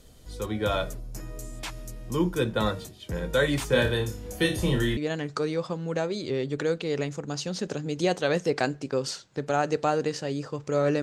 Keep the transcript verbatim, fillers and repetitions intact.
So we got Luka Doncic, man, thirty-seven, fifteen reads. Si vieran el código Hammurabi, eh, yo creo que la información se transmitía a través de cánticos, de, de padres a hijos probablemente.